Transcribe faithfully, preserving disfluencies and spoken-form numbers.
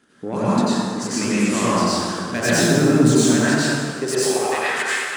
What? exclaimed Franz, as soon as his